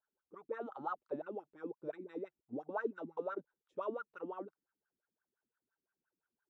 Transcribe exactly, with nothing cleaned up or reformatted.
કૃપયા માફ કલાનો ઉપયોગ કરીને મોબાઈલ નંબર છ ત્રણ